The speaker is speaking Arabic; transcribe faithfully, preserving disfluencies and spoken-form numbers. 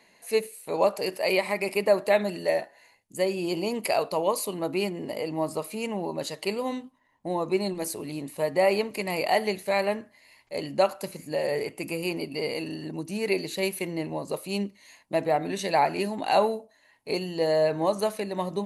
في وطأة اي حاجة كده، وتعمل آه، زي لينك او تواصل ما بين الموظفين ومشاكلهم وما بين المسؤولين. فده يمكن هيقلل فعلا الضغط في الاتجاهين، ال- المدير اللي شايف ان الموظفين ما بيعملوش اللي عليهم، او الموظف اللي مهضوم